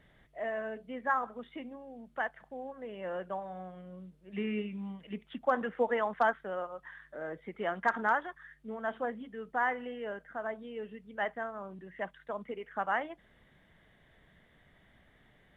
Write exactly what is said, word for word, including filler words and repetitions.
Euh, des arbres chez nous, pas trop, mais euh, dans les, les petits coins de forêt en face, euh, euh, c'était un carnage. Nous, on a choisi de ne pas aller euh, travailler jeudi matin, de faire tout en télétravail.